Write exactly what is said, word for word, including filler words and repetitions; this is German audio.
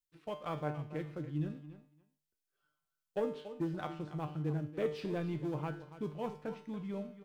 sofort arbeiten und Geld verdienen und diesen Abschluss machen, der dann Bachelor-Niveau hat. Du brauchst kein Studium,